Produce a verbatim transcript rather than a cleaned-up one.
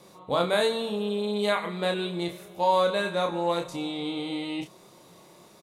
ومن يعمل مثقال ذرة